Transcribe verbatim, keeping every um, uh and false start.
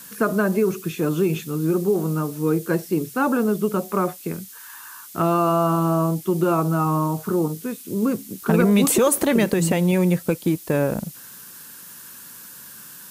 Одна девушка сейчас, женщина, завербована в И К семь Саблино, ждут отправки а, туда на фронт. То есть мы, когда медсестрами, то есть они у них какие-то...